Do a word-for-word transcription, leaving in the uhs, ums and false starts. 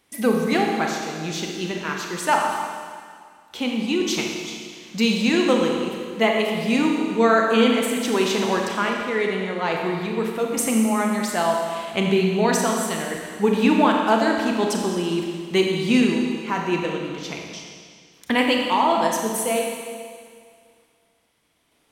The real question you should even ask yourself: can you change? Do you believe that if you were in a situation or time period in your life where you were focusing more on yourself and being more self-centered, would you want other people to believe that you had the ability to change? And I think all of us would say